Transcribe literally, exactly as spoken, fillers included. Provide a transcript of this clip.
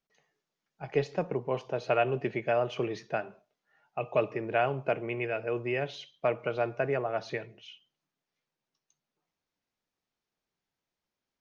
Aquesta proposta serà notificada al sol·licitant, el qual tindrà un termini de deu dies per presentar-hi al·legacions.